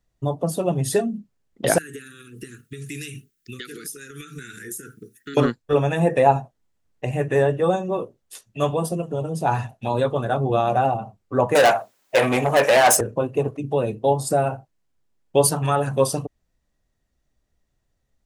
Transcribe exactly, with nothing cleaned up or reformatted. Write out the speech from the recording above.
no pasó la misión. O Ya. sea, ya, ya, me obstiné. No Ya quiero pues. saber más nada, exacto. Ujú. Por, por lo menos en G T A. En G T A yo vengo, no puedo hacer lo primero, o sea, me voy a poner a jugar a lo que era el mismo G T A, hacer cualquier tipo de cosa, cosas malas, cosas